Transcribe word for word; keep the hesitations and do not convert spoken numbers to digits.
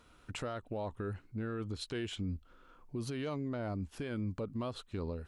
A track walker near the station was a young man, thin but muscular.